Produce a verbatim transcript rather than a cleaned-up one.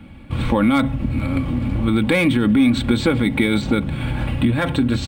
for not, uh, the danger of being specific is that you have to decide